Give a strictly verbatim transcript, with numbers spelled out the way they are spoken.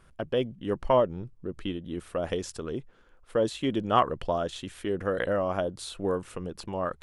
"I beg your pardon," repeated Euphra hastily, for as Hugh did not reply, she feared her arrow had swerved from its mark.